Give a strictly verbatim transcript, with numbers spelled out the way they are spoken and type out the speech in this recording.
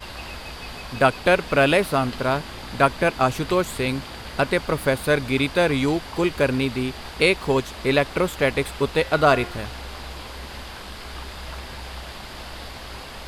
Doctor ਪ੍ਰਲਯ ਸਾਂਤਰਾ, doctor Ashutosh Singh ਅਤੇ professor Giridhar you Kulkarni ਦੀ ਇਹ ਖੋਜ ਇਲੈਕਟ੍ਰੋਸਟੈਟਿਕਸ ਉੱਤੇ ਅਧਾਰਿਤ ਹੈ।